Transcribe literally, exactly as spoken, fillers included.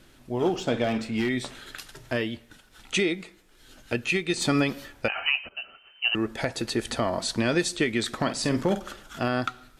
We're also going to use a jig. A jig is something that is a repetitive task. Now this jig is quite simple. Uh,